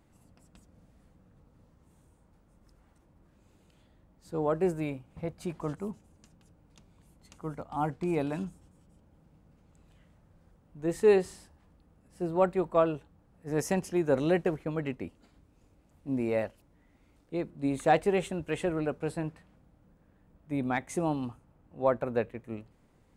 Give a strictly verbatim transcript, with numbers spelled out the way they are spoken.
So what is the H equal to? It's equal to R T ln. This is this is what you call is essentially the relative humidity in the air. If the saturation pressure will represent the maximum water that it will